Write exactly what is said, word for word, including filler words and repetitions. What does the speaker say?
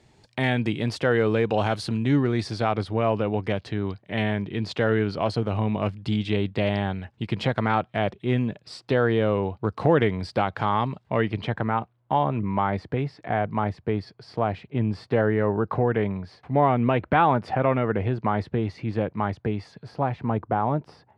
And the In Stereo label have some new releases out as well that we'll get to. And In Stereo is also the home of D J Dan. You can check them out at in stereo recordings dot com, or you can check them out on MySpace at MySpace slash In Stereo Recordings. For more on Mike Balance, head on over to his MySpace. He's at MySpace slash Mike Balance.